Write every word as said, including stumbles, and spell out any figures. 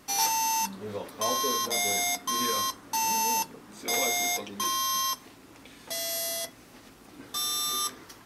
이거 아홉 개 먹고 이야.